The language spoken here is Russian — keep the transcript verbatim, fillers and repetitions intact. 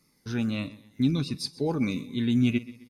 Женя не носит спорный или нерешительный